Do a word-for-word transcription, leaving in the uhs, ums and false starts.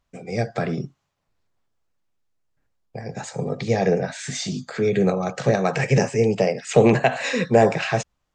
よね、やっぱり、なんかそのリアルな寿司食えるのは富山だけだぜ、みたいな、そんな、なんか発